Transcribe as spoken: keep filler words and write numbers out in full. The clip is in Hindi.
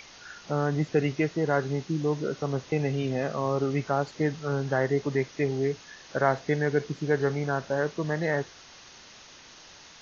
अ, जिस तरीके से राजनीति लोग समझते नहीं हैं और विकास के अ, दायरे को देखते हुए रास्ते में अगर किसी का ज़मीन आता है, तो मैंने ऐस